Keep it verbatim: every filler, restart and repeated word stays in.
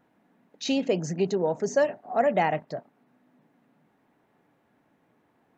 chief executive officer or a director.